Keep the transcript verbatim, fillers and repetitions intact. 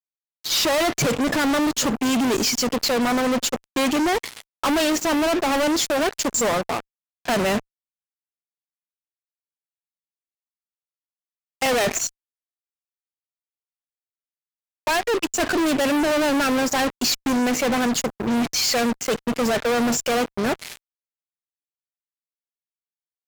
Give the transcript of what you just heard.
şöyle teknik anlamda çok bilgili, işi çekip çevirme anlamda çok bilgili ama insanlara davranış olarak çok zorba. Hani. Evet. Belki bir takım liderin böyle önemli özellik iş bilmesi ya da hani çok müthiş teknik özellikler olması gerekmiyor.